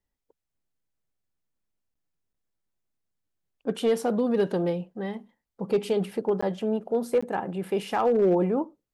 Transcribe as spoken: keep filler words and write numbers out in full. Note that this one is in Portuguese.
Eu tinha essa dúvida também, né? Porque eu tinha dificuldade de me concentrar, de fechar o olho